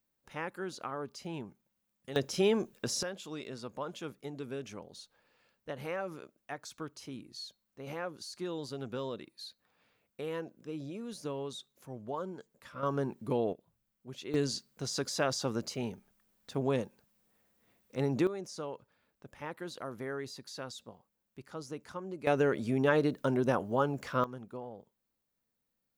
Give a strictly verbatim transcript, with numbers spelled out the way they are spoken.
Packers are a team. And a team essentially is a bunch of individuals that have expertise. They have skills and abilities. And they use those for one common goal, which is the success of the team, to win. And in doing so, the Packers are very successful because they come together united under that one common goal.